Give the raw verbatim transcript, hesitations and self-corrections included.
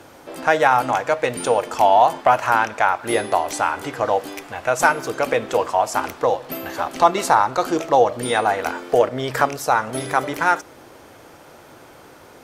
ถ้ายาวหน่อยก็เป็นโจทย์ขอประธานกราบเรียนต่อศาลที่เคารพนะถ้าสั้นสุดก็เป็นโจทย์ขอศาลโปรดนะครับท่อนที่สามก็คือโปรดมีอะไรล่ะโปรดมีคำสั่งมีคำพิพากษา